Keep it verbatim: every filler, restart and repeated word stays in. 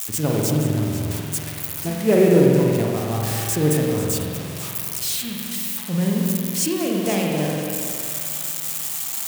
只知道我精神上的幸福。那越来越多人跟我讲话啊，社会才能是幸福。是我们新的一代的